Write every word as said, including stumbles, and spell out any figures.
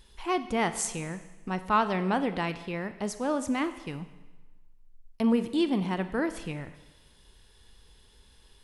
Had deaths here. My father and mother died here, as well as Matthew. And we've even had a birth here.